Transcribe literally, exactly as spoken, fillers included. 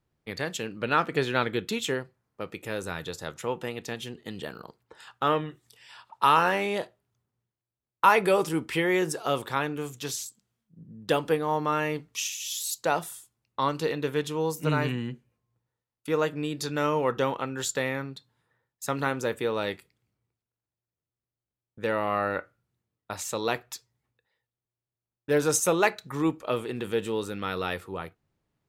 attention, but not because you're not a good teacher, but because I just have trouble paying attention in general. Um, I I go through periods of kind of just dumping all my stuff onto individuals that mm-hmm. I feel like need to know or don't understand. Sometimes I feel like there are a select there's a select group of individuals in my life who I